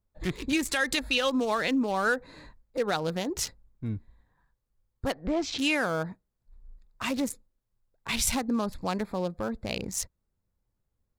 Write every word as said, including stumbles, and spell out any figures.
You start to feel more and more irrelevant. Hmm. But this year, I just, I just had the most wonderful of birthdays.